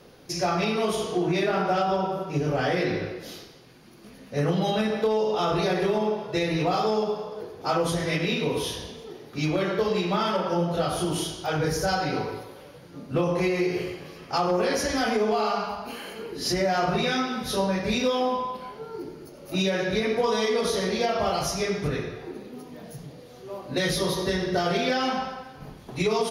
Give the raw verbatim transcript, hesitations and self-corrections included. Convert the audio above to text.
Mis caminos hubiera andado Israel. En un momento habría yo derribado a los enemigos y vuelto mi mano contra sus adversarios. Los que aborrecen a Jehová se habrían sometido y el tiempo de ellos sería para siempre. Les sustentaría Dios